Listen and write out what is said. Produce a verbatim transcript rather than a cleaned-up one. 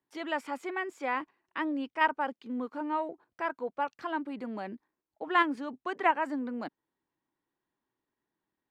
जेब्ला सासे मानसिया आंनि कार पार्किं मोखाङाव कारखौ पार्क खालामफैदोंमोन, अब्ला आं जोबोद रागा जोंदोंमोन।